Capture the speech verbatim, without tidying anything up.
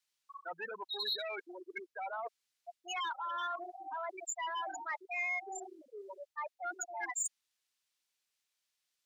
Now, Vito, before we go, do you want to give any shout-outs? Yeah, um, I like to shout out to my parents, my coaches,